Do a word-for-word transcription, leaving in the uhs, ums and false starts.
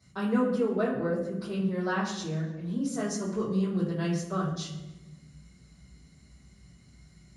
I know Gil Wentworth, who came here last year, and he says he'll put me in with a nice bunch.